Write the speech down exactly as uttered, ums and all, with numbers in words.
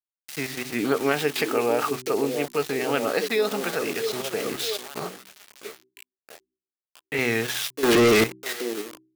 Sí, sí, sí, me, me has hecho acordar justo un tiempo tenía, bueno, ese día son pesadillas, son sueños, ¿no? Este,